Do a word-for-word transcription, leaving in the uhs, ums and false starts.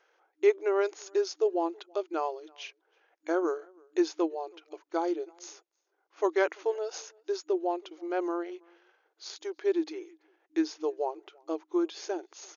Ignorance is the want of knowledge. Error is the want of guidance. Forgetfulness is the want of memory. Stupidity is the want of good sense.